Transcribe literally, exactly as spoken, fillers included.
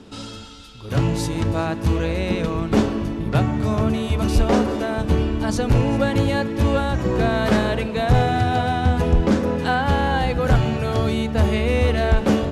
Gurang sipatureo ibako ni bangsota asamu baniat tuakan adengan ay gorang no itahera